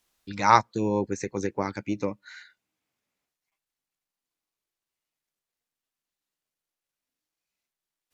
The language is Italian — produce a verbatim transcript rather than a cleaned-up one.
il gatto, queste cose qua, capito?